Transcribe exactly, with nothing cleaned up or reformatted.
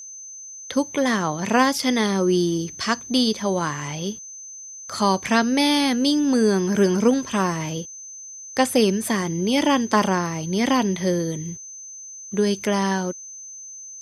ทุกเหล่าราชนาวีภักดีถวายขอพระแม่มิ่งเมืองเรืองรุ่งพรายเกษมสันต์นิรันตรายนิรันดร์เทินด้วยเกล้า